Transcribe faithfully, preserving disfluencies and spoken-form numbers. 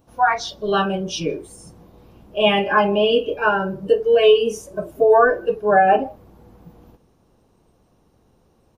fresh lemon juice. And I made um, the glaze for the bread.